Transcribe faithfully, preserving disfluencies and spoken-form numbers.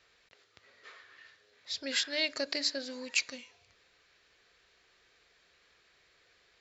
смешные коты с озвучкой